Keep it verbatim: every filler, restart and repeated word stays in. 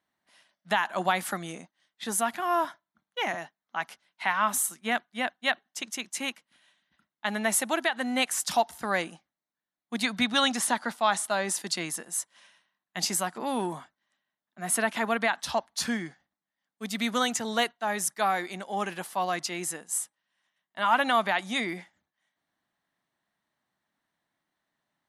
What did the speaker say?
that away from you. She was like, oh, yeah, like house, yep, yep, yep, tick, tick, tick. And then they said, what about the next top three? Would you be willing to sacrifice those for Jesus? And she's like, ooh. And they said, okay, what about top two? Would you be willing to let those go in order to follow Jesus? And I don't know about you,